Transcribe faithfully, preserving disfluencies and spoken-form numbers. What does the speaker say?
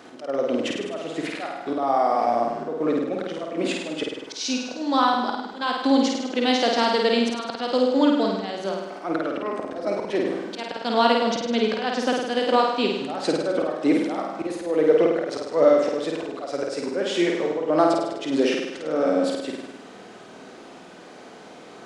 care la domiciliu va justifica la locul de muncă și va primi și concediu. Și cum, până atunci, când primește acea adeverință, angajatorul cum îl pontează? Angajatorul îl pontează în concediu. Chiar dacă nu are concediu medical, acesta se dă retroactiv. Da, se dă retroactiv, da. Este o legătură care s-a folosit cu Casa de Asigurări și ordonanța cincizeci specifică.